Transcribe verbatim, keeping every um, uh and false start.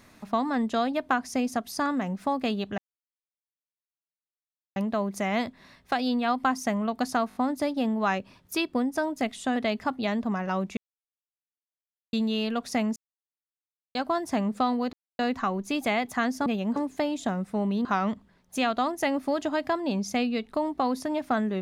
訪問咗一百四十三名科技業領導者，發現有八成六嘅受訪者認為資本增值需地吸引同埋留住，然而六成有關情況會對投資者產生嘅影響非常負面響。自由黨政府早喺今年四月公布新一份聯